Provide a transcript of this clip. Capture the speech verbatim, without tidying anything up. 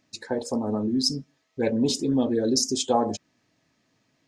von Analysen werden nicht immer realistisch dargestellt.